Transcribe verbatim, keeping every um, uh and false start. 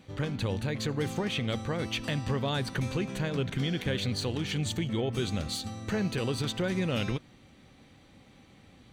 Pentel takes a refreshing approach and provides complete tailored communication solutions for your business. Pentel is Australian owned.